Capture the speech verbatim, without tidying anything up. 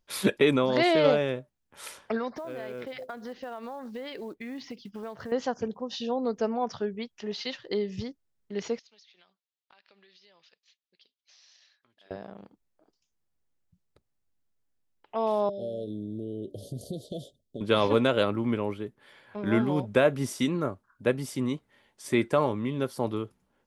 Et non, c'est Vrai! vrai. Longtemps, on a Heu, écrit indifféremment V ou U, ce qui pouvait entraîner certaines confusions, notamment entre huit, le chiffre, et vie, le sexe masculin. Ah, comme le vie, en fait. Ok. OK. Euh, Oh, Heu, le on dirait un renard et un loup mélangés. Le loup vraiment. d'Abyssine d'Abyssinie s'est éteint en mille neuf cent deux.